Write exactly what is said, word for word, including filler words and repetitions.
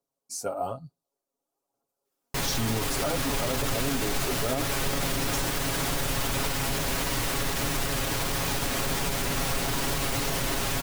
שאה, שהיא מוצאה את מחלת החיים ביסודה,